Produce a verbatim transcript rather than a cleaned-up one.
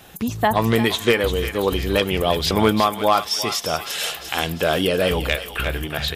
Beef after. I'm in this villa with all these Lemmy rolls, and I'm with my wife's sister, and uh, yeah, they all get incredibly messy.